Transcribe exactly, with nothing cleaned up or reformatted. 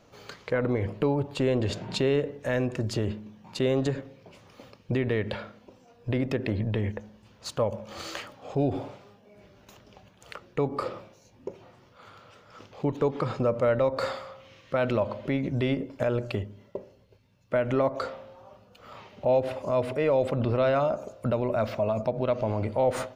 academy to change चे nth j change the date d ਤੇ t date stop who took who took the padlock padlock p d l k padlock of of A of दूसरा या double F वाला आप पूरा पावांगे of